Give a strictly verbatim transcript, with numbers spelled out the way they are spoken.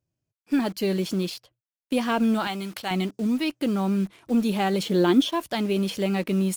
Natürlich nicht. Wir haben nur einen kleinen Umweg genommen, um die herrliche Landschaft ein wenig länger genießen